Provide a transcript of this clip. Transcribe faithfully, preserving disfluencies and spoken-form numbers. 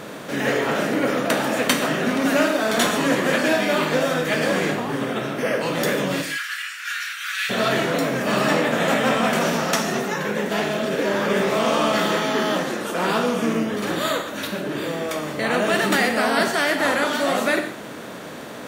يا رب انا ما يقطعهاش عادي يا رب، وعقبال